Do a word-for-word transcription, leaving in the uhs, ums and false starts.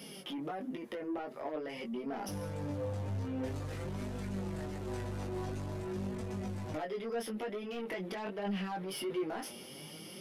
Kibat ditembak oleh Dimas. Raja juga sempat ingin kejar dan habisi Dimas,